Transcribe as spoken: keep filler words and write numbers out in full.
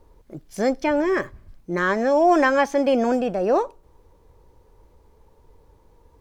ずんちゃんが何を流すんで飲んでだよ。